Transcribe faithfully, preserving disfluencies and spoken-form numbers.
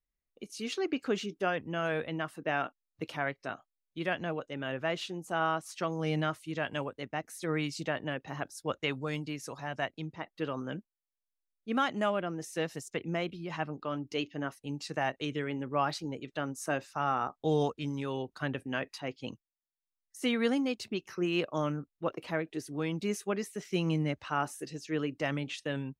it's usually because you don't know enough about the character. You don't know what their motivations are strongly enough. You don't know what their backstory is. You don't know perhaps what their wound is or how that impacted on them. You might know it on the surface, but maybe you haven't gone deep enough into that, either in the writing that you've done so far or in your kind of note-taking. So you really need to be clear on what the character's wound is. What is the thing in their past that has really damaged them